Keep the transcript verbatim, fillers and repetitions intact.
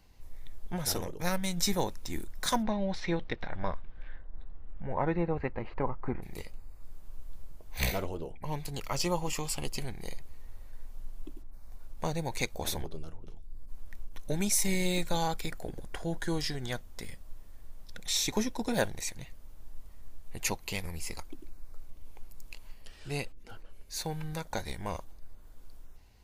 まあそのラーメン二郎っていう看板を背負ってたら、まあもうある程度絶対人が来るんで。なるほど。本当に味は保証されてるんで。まあでも結構その、なるほど。お店が結構もう東京中にあって、よんじゅう、ごじゅっこぐらいあるんですよね。直系の店が。で、その中でまあ、